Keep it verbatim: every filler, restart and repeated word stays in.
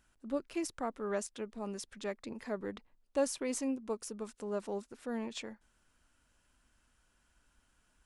The bookcase proper rested upon this projecting cupboard, thus raising the books above the level of the furniture.